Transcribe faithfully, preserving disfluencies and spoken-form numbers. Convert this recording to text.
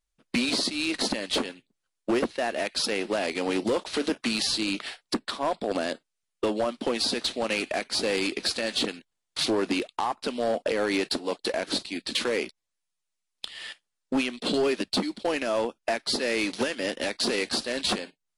B C extension with that X A leg, and we look for the B C to complement the one point six one eight X A extension for the optimal area to look to execute the trade. We employ the two point oh X A limit, X A extension,